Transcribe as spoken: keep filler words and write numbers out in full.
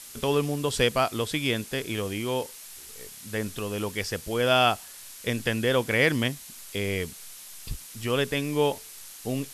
Que todo el mundo sepa lo siguiente, y lo digo dentro de lo que se pueda entender o creerme. Eh, yo le tengo un